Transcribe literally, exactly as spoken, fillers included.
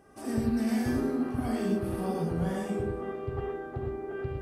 And then pray for the rain.